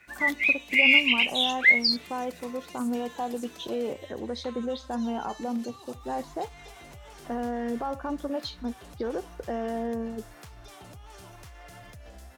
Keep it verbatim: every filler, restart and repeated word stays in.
Kamp turu planım var. Eğer e, müsait olursam ve yeterli bütçeye e, ulaşabilirsem veya ablam desteklerse e, Balkan turuna çıkmak istiyoruz. E,